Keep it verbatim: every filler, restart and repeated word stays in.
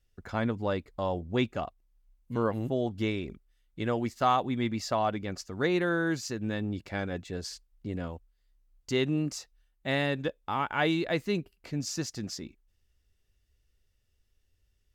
kind of like a wake up for mm-hmm. a full game. You know, we thought we maybe saw it against the Raiders, and then you kind of just, you know, didn't. And I, I think consistency.